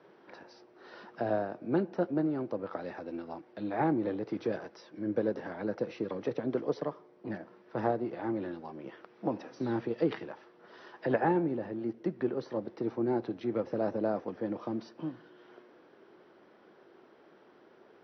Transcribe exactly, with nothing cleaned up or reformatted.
من من ينطبق عليه هذا النظام؟ العاملة التي جاءت من بلدها على تأشيرة وجاءت عند الأسرة، نعم، فهذه عاملة نظامية. ممتاز، ما في أي خلاف. العاملة اللي تدق الأسرة بالتليفونات وتجيبها بثلاثة آلاف والفين وخمس،